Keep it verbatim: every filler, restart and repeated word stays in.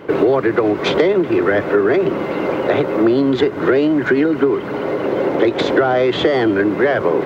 The water don't stand here after rain. That means it drains real good. Takes dry sand and gravel